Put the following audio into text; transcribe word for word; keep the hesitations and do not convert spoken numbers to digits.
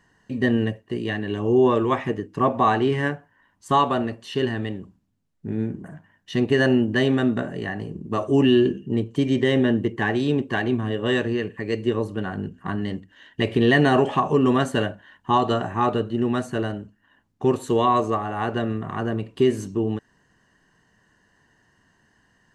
جدا انك ت- يعني لو هو الواحد اتربى عليها صعبة انك تشيلها منه. م- عشان كده أنا دايما ب... يعني بقول نبتدي دايما بالتعليم. التعليم هيغير هي الحاجات دي غصب عن عننا. لكن اللي انا اروح اقول له مثلا هقعد هقعد اديله مثلا كورس وعظ على عدم عدم الكذب